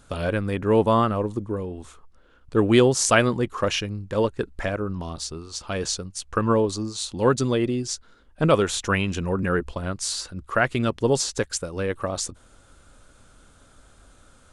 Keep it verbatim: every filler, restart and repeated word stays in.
sighed, and they drove on out of the grove, their wheels silently crushing delicate patterned mosses, hyacinths, primroses, lords and ladies, and other strange and ordinary plants, and cracking up little sticks that lay across the